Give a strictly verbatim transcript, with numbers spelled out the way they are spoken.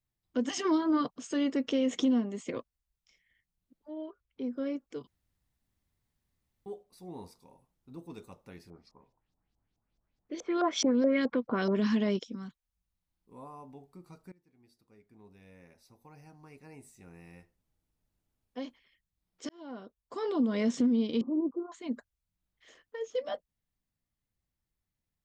私もあの、ストリート系好きなんですよ。お、意外と。お、そうなんですか。どこで買ったりするんですか？私は渋谷とか裏原行きます。わあ、僕隠れてる店とか行くので、そこら辺あんま行かないんですよね。え、じゃあ、今度のお休み、一緒に行きませんか？あ、しまっ